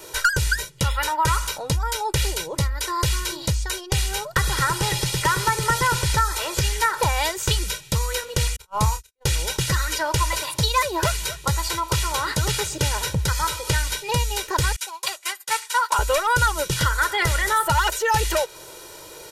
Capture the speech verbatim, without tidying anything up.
食の頃お前もどう？眠った後に一緒に寝よう。あと半分頑張りましょう。さあ変身だ。変身棒読みであ感情を込めて好きだよ。私のことはどうかしら。かまってちゃんねえねえかまってエクスペクトパトローナム。放て俺のサーチライト。